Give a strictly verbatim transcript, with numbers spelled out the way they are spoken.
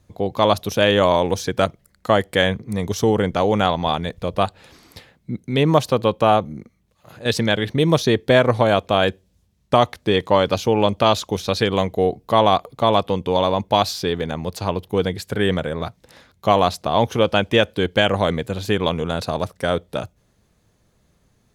kun kalastus ei ole ollut sitä kaikkein niin kuin suurinta unelmaa, niin tota, millaista tota, esimerkiksi millaisia perhoja tai taktiikoita sulla on taskussa silloin, kun kala, kala tuntuu olevan passiivinen, mutta sä haluat kuitenkin streamerilla kalastaa? Onko sulla jotain tiettyjä perhoja, mitä sä silloin yleensä alat käyttää?